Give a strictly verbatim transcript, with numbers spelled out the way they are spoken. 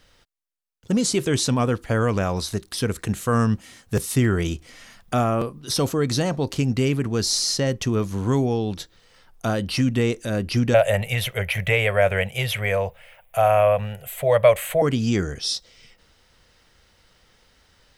Let me see if there's some other parallels that sort of confirm the theory. Uh, so, for example, King David was said to have ruled uh, Judah, uh, Judah and Israel, or Judea rather, and Israel um, for about forty years.